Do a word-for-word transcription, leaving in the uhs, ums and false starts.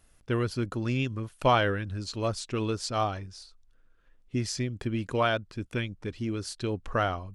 There was a gleam of fire in his lustreless eyes. He seemed to be glad to think that he was still proud.